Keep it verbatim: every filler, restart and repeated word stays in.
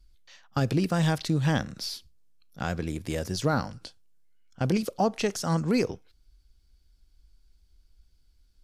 I believe I have two hands. I believe the earth is round. I believe objects aren't real.